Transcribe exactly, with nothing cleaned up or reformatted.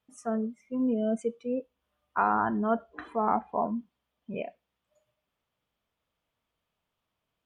Sunshine University are not far from here.